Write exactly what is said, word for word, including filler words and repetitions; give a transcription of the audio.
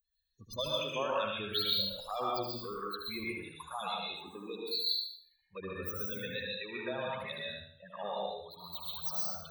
The plunge of our hunters and the clouds of birds wheeled and cried over the woods. But in less than a minute it was down again, and all was once more silent.